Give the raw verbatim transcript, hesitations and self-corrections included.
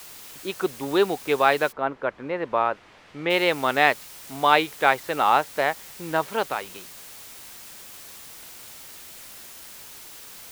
इक दुए मुक्केबाज दा कन्न कट्टने दे बाद मेरे मनै च माइक टायसन आस्तै नफरत आई गेई।